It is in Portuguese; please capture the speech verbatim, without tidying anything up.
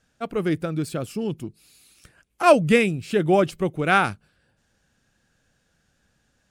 Aproveitando esse assunto, alguém chegou a te procurar